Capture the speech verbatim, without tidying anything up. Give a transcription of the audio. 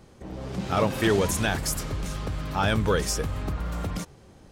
I don't fear what's next. I embrace it.